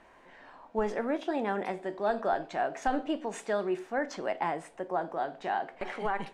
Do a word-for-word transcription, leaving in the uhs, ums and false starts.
was originally known as the Glug Glug Jug. Some people still refer to it as the Glug Glug Jug. I collect